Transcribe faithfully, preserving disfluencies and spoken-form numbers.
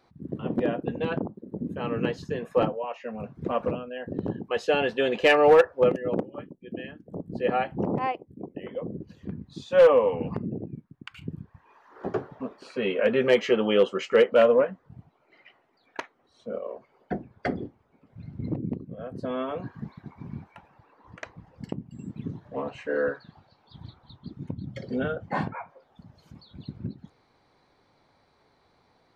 I've got the nut. Found a nice thin flat washer. I'm going to pop it on there. My son is doing the camera work. eleven-year-old boy. Good man. Say hi. Hi. There you go. So, let's see. I did make sure the wheels were straight, by the way. So, that's on. Washer. Nut.